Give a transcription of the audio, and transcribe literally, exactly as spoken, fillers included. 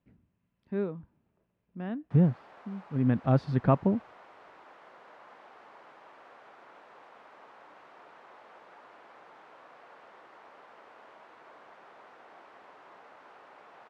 Who? Men? Yeah. Hmm. What, he meant us as a couple?